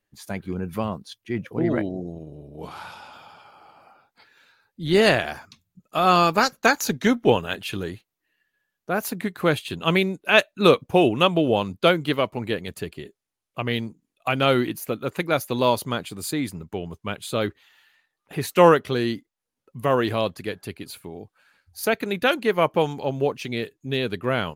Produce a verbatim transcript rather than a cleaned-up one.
Thank you in advance. Jidge, what do you reckon? Yeah, uh, that that's a good one, actually. That's a good question. I mean, uh, look, Paul, number one, don't give up on getting a ticket. I mean, I know it's the, I think that's the last match of the season, the Bournemouth match. So historically, very hard to get tickets for. Secondly, don't give up on, on watching it near the ground.